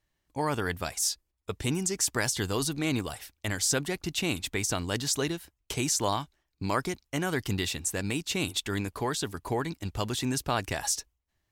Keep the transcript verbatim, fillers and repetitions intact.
or other advice. Opinions expressed are those of Manulife and are subject to change based on legislative, case law, market, and other conditions that may change during the course of recording and publishing this podcast.